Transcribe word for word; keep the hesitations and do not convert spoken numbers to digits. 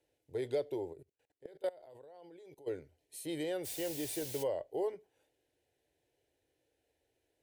боеготовый. Это Авраам Линкольн, си ви эн семьдесят два. Он